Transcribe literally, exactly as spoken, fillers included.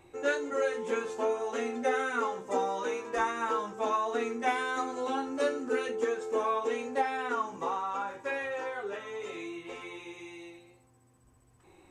London Bridge is falling down, falling down, falling down. London Bridge is falling down, my fair lady.